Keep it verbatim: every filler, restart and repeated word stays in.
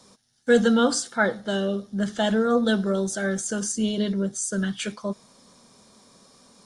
For the most part, though, the federal Liberals are associated with symmetrical.